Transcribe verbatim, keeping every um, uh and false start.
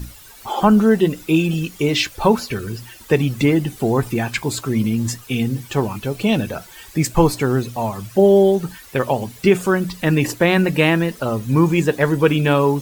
one hundred eighty-ish posters that he did for theatrical screenings in Toronto, Canada. These posters are bold, they're all different, and they span the gamut of movies that everybody knows,